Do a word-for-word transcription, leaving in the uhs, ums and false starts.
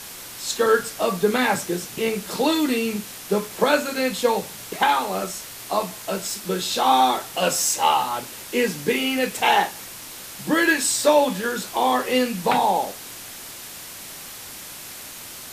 skirts of Damascus, including the presidential palace of Bashar Assad, is being attacked. British soldiers are involved.